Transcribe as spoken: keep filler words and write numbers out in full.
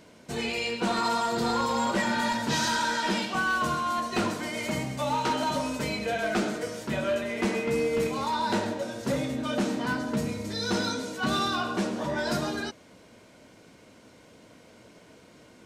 We follow the tide. Why do we follow Peter Beverly? Why does it take much capacity to start forever?